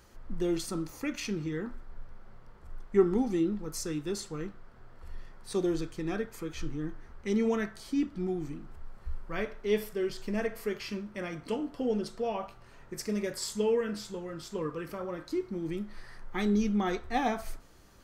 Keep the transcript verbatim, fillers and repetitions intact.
there's some friction here. You're moving, let's say this way. So there's a kinetic friction here, and you want to keep moving, right? If there's kinetic friction and I don't pull on this block, it's going to get slower and slower and slower. But if I want to keep moving, I need my F